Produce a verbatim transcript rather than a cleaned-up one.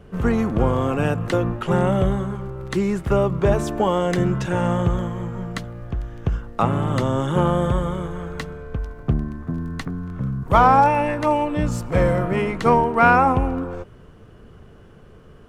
Everyone at the clown, he's the best one in town. Uh-huh. Ride on his merry-go-round.